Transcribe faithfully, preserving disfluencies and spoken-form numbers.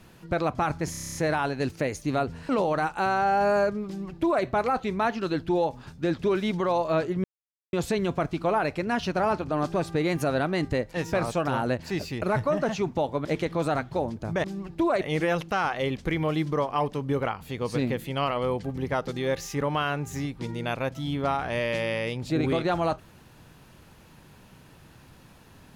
per la parte serale del festival. Allora, uh, tu hai parlato, immagino, del tuo, del tuo libro uh, Il mio segno particolare, che nasce tra l'altro da una tua esperienza veramente esatto. personale. Sì, sì. Raccontaci un po' come, e che cosa racconta. Beh, tu hai... in realtà è il primo libro autobiografico, perché sì. finora avevo pubblicato diversi romanzi, quindi narrativa, eh, in Ci cui... ricordiamo la